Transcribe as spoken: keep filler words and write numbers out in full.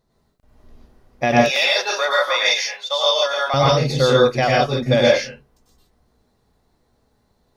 At the end of the Reformation, Solothurn finally served Catholic confession.